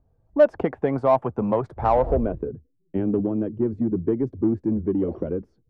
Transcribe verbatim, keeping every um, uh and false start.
Let's kick things off with the most powerful method, and the one that gives you the biggest boost in video credits,